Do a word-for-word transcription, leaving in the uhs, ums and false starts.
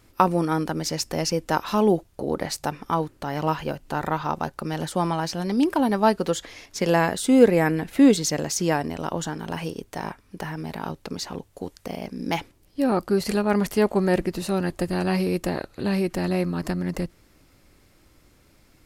avun antamisesta ja siitä halukkuudesta auttaa ja lahjoittaa rahaa vaikka meillä suomalaisilla, niin minkälainen vaikutus sillä Syyrian fyysisellä sijainnilla osana Lähi-Itää tähän meidän auttamishalukkuuteemme? Joo, kyllä sillä varmasti joku merkitys on, että tämä Lähi-Itä, Lähi-Itä leimaa tämmöinen